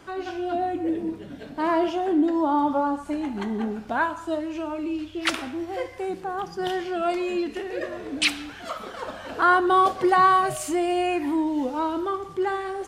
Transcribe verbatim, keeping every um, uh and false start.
À genoux, à genoux, embrassez-vous par ce joli genou, par ce joli genou. Amant, placez-vous, amant, placez-vous.